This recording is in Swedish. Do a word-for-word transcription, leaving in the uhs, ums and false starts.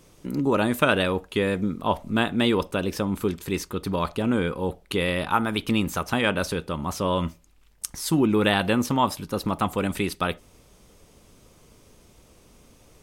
går han ju före och ja, med, med Jota liksom fullt frisk och tillbaka nu. Och ja, men vilken insats han gör dessutom. Alltså soloräden som avslutas med att han får en frispark